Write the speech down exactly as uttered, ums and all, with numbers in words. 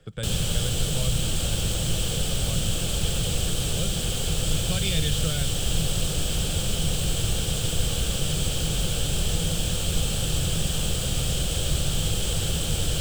teljesen kevesebb van. Karrierje során